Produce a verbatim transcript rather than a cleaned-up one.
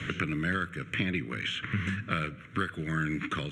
in America, pantywaist, mm-hmm. uh, Rick Warren called